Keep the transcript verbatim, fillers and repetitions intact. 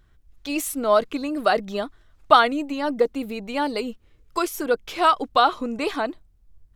ਕੀ snorkelling ਵਰਗੀਆਂ ਪਾਣੀ ਦੀਆਂ ਗਤੀਵਿਧੀਆਂ ਲਈ ਕੋਈ ਸੁਰੱਖਿਆ ਉਪਾਅ ਹੁੰਦੇ ਹਨ?